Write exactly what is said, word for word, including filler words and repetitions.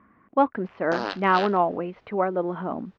Welcome, sir, now and always, to our little home.